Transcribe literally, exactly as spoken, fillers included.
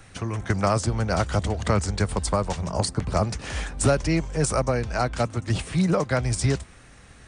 Schule und Gymnasium in Erkrath-Hochtal sind ja vor zwei Wochen ausgebrannt. Seitdem ist aber in Erkrath wirklich viel organisiert